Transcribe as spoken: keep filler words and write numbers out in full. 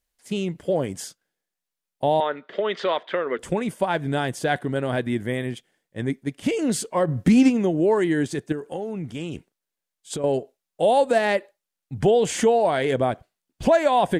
fifteen points on points off turnover. twenty-five to nine, Sacramento had the advantage. And the, the Kings are beating the Warriors at their own game. So all that bullshoy about playoff